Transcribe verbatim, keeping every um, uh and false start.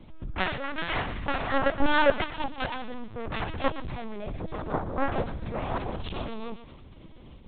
But now the couple albums for about eight to ten minutes, what is straight change.